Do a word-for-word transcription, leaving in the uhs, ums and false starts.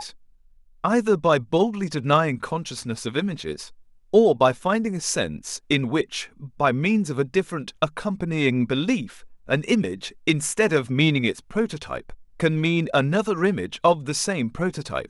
it, either by boldly denying consciousness of images, or by finding a sense in which, by means of a different accompanying belief, an image, instead of meaning its prototype, can mean another image of the same prototype.